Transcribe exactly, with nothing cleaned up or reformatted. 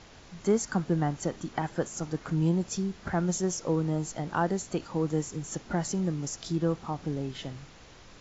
This complemented the efforts of the community, premises owners, and other stakeholders in suppressing the mosquito population.